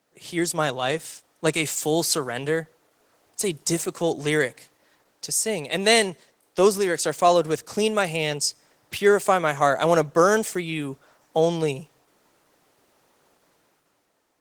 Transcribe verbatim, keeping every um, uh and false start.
here's my life, like a full surrender. It's a difficult lyric to sing. And then those lyrics are followed with clean my hands, purify my heart. I want to burn for you only.